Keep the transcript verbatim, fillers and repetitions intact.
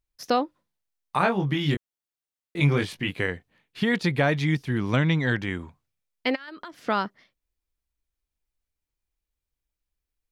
sto? I will be your English speaker, here to guide you through learning Urdu. And I'm Afra.